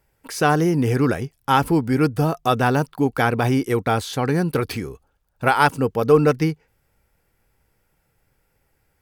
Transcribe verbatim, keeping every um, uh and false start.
क्साले नेहरूलाई आफूविरुद्ध अदालतको कारबाही एउटा षड्यन्त्र थियो र आफ्नो पदोन्नति